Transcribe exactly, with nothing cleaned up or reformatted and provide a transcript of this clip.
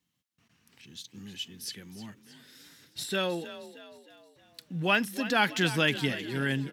Just, she needs to get more. So once the doctor's like, yeah, you're in